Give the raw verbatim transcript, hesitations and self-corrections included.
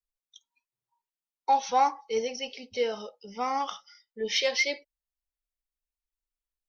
Enfin, les exécuteurs vinrent le chercher